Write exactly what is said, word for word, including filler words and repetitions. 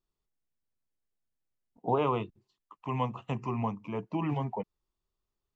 Ouais, ouais. Tout le monde connaît, tout le monde, tout le monde connaît.